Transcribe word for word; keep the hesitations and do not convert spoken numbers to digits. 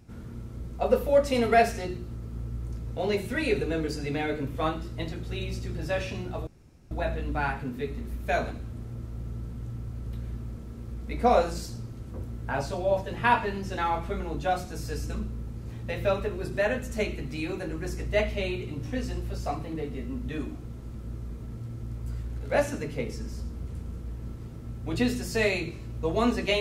Of the fourteen arrested, only three of the members of the American Front entered pleas to possession of a weapon by a convicted felon. Because, as so often happens in our criminal justice system, they felt that it was better to take the deal than to risk a decade in prison for something they didn't do. The rest of the cases, which is to say, the ones against